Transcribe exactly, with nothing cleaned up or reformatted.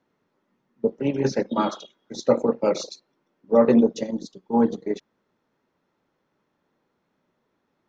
The previous headmaster, Christopher Hurst, brought in the changes to co-education.